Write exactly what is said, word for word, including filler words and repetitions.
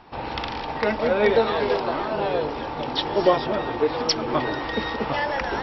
वो बात